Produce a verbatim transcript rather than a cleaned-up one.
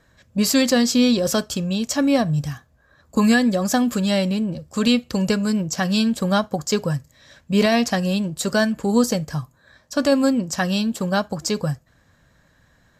미술 전시 여섯 팀이 참여합니다. 공연 영상 분야에는 구립 동대문 장애인 종합복지관, 미랄 장애인 주간보호센터, 서대문 장애인 종합복지관,